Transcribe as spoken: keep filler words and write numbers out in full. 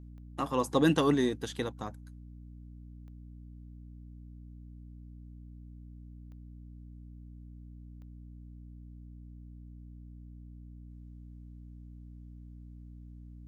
اه خلاص، طب انت قول لي التشكيله بتاعتك.